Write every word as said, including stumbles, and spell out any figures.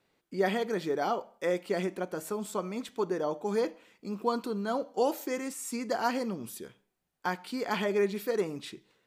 E a regra geral é que a retratação somente poderá ocorrer enquanto não oferecida a renúncia. Aqui a regra é diferente.